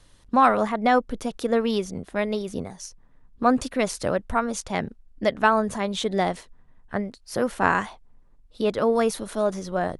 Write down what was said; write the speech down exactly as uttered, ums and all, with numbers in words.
Morrel had no particular reason for uneasiness. Monte Cristo had promised him that Valentine should live, and so far he had always fulfilled his word.